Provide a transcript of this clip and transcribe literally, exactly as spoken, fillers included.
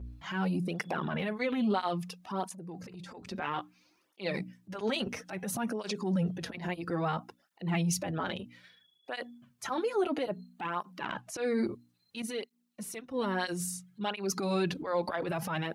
how you think about money. And I really loved parts of the book that you talked about, you know, the link, like the psychological link between how you grew up and how you spend money. But tell me a little bit about that. So is it as simple as money was good, we're all great with our finance,